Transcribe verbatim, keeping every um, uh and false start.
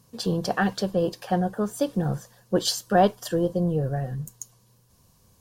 gene to activate chemical signals which spread through the neuron.